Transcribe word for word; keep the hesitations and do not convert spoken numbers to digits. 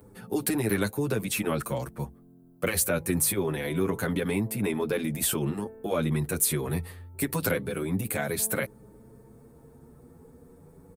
o tenere la coda vicino al corpo. Presta attenzione ai loro cambiamenti nei modelli di sonno o alimentazione che potrebbero indicare stress.